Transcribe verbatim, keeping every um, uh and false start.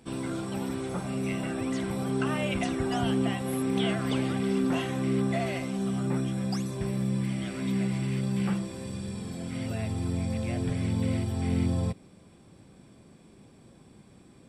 I am not that scary. Hey.